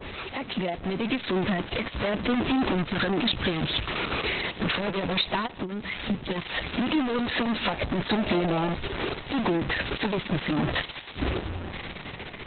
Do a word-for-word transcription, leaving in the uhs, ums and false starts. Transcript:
erklärt mir die Gesundheitsexpertin in unserem Gespräch. Bevor wir aber starten, gibt es wie gewohnt fünf Fakten zum Thema, die gut zu wissen sind.